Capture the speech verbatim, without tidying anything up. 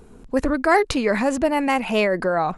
With regard to your husband and that hair, girl,